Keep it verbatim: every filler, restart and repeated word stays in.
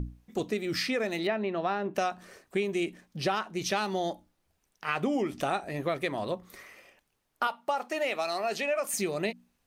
potevi uscire negli anni novanta, quindi già diciamo adulta in qualche modo, appartenevano a una generazione